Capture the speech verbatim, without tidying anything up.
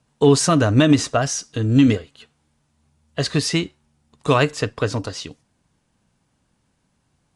au sein d'un même espace numérique. Est-ce que c'est correct cette présentation?